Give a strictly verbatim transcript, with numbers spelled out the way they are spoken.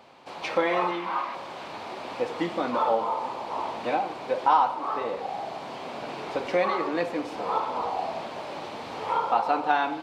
trendy, it's different of, you know, the art is there. So trendy is nothing so. But sometimes